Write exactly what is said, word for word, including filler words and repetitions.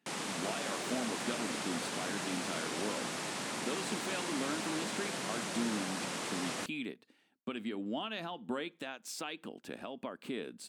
Why our form of government inspired the entire world. Those who fail to learn from history are doomed to repeat it. But if you want to help break that cycle to help our kids,